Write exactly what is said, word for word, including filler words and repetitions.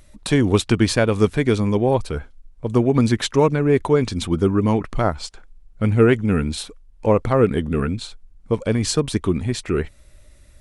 Too was to be said of the figures on the water, of the woman's extraordinary acquaintance with the remote past, and her ignorance, or apparent ignorance, of any subsequent history.